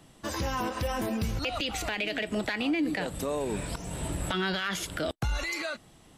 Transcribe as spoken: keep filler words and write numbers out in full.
Eh, tips pa, di ka kalipong taninan ka. Pangagas ka.